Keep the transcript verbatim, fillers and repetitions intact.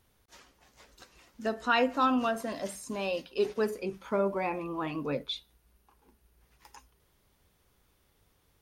The Python wasn't a snake, it was a programming language.